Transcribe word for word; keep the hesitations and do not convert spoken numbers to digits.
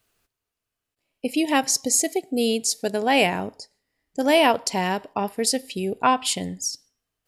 If you have specific needs for the layout, the Layout tab offers a few options.